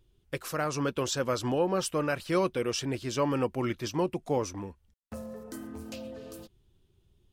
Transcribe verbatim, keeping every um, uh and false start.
Εκφράζουμε τον σεβασμό μας στον αρχαιότερο συνεχιζόμενο πολιτισμό του κόσμου.